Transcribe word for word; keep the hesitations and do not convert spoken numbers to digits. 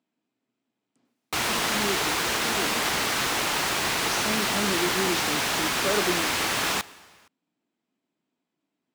the same time that we do these things, it's incredibly